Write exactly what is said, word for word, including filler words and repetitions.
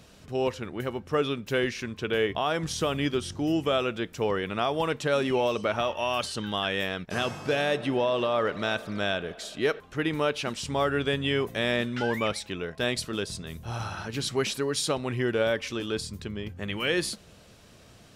Important. We have a presentation today. I'm Sunny, the school valedictorian, and I want to tell you all about how awesome I am and how bad you all are at mathematics. Yep, pretty much I'm smarter than you and more muscular. Thanks for listening. I just wish there was someone here to actually listen to me. Anyways,